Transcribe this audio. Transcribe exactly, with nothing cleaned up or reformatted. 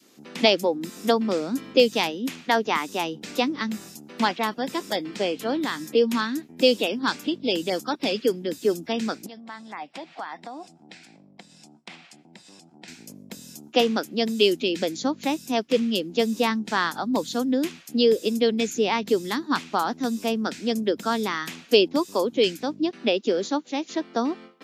đầy bụng, nôn mửa, tiêu chảy, đau dạ dày, chán ăn. Ngoài ra với các bệnh về rối loạn tiêu hóa, tiêu chảy hoặc kiết lỵ đều có thể dùng được dùng cây mật nhân mang lại kết quả tốt. Cây mật nhân điều trị bệnh sốt rét theo kinh nghiệm dân gian và ở một số nước như Indonesia dùng lá hoặc vỏ thân cây mật nhân được coi là vị thuốc cổ truyền tốt nhất để chữa sốt rét rất tốt.